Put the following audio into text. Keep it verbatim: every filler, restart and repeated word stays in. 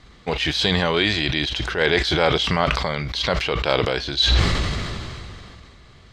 Once you've seen how easy it is to create Exadata smart clone snapshot databases,